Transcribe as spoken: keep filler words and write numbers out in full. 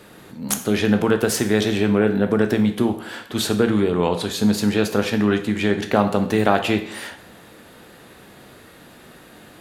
to, že nebudete si věřit, že nebudete mít tu, tu sebedůvěru, jo, což si myslím, že je strašně důležité, že jak říkám, tam ty hráči